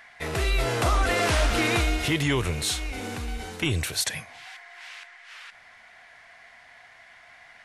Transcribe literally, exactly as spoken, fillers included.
Deodorants. Be interesting.